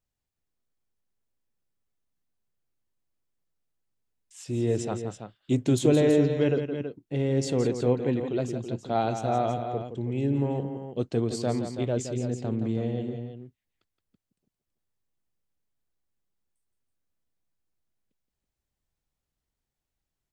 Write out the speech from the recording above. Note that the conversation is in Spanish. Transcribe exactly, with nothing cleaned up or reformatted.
Sí, esa. ¿Y tú sueles ver eh, sobre todo películas en tu casa por tú mismo o te gusta ir al cine también?